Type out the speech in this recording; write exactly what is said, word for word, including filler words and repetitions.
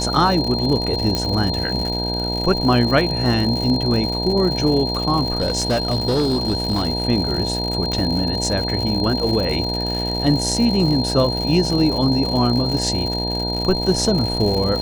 I would look at his lantern, put my right hand into a cordial compress that abode with my fingers for ten minutes after he went away, and seating himself easily on the arm of the seat, put the semaphore